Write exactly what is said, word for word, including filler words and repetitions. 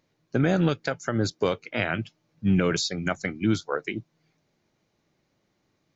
The man looked up from his book and, noticing nothing newsworthy,